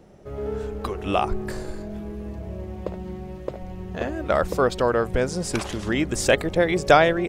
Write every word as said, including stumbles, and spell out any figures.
Good luck. And our first order of business is to read the Secretary's diary